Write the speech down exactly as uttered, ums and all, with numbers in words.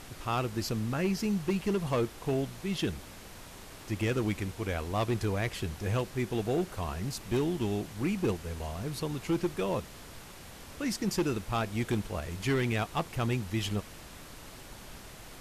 part of this amazing beacon of hope called Vision. Together we can put our love into action to help people of all kinds build or rebuild their lives on the truth of God. Please consider the part you can play during our upcoming Vision.